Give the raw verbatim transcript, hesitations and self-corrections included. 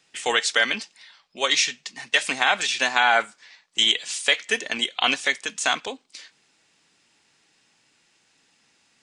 before we experiment, what you should definitely have is you should have the affected and the unaffected sample.